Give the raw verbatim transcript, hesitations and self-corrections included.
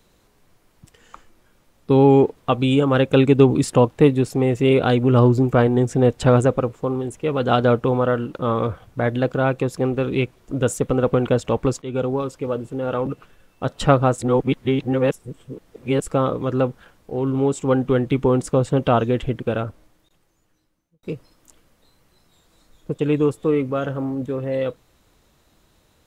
तो अभी हमारे कल के दो स्टॉक थे जिसमें से आईबुल हाउसिंग फाइनेंस ने अच्छा खासा परफॉर्मेंस किया। बजाज ऑटो हमारा बैड लग रहा कि उसके अंदर एक दस से पंद्रह पॉइंट का स्टॉप लॉस ट्रिगर हुआ, उसके बाद इसने अराउंड अच्छा खासा गैस का मतलब ऑलमोस्ट वन ट्वेंटी पॉइंट्स का उसने टारगेट हिट करा। ओके, तो चलिए दोस्तों एक बार हम जो है